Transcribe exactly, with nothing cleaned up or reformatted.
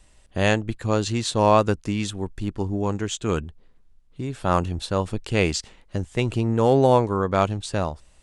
And because he saw that these were people who understood, he found himself a case, and thinking no longer about himself.